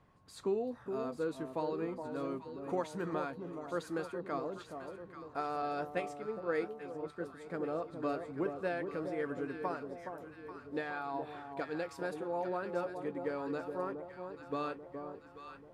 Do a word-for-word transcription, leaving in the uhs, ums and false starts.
school. Uh, those who follow me know, of course, I'm in my first semester of college. Uh, Thanksgiving break as well as Christmas coming up, but with that comes the ever-dreaded finals. Now, got my next semester all lined up. It's good to go on that front, but